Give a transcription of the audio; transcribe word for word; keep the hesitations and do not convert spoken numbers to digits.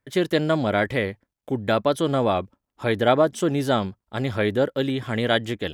चेर तेन्ना मराठे, कुड्डापाचो नवाब, हैदराबादचो निजाम आनी हैदर अली हांणी राज्य केलें.